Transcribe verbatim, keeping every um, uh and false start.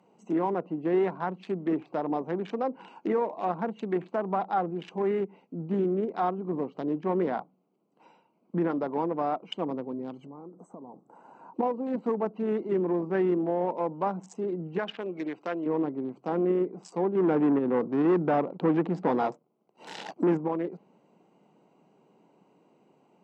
سیاه نتیجه هرچی بیشتر مذهبی شدن یا هرچی بیشتر به ارزش‌های دینی ارج گذاشتن جامعه. بینندگان و شنوندگان ارجمند سلام. موضوع صحبت امروزه ما بحث جشن گرفتن یا نگرفتن سال نو میلادی در تاجیکستان است. میزبان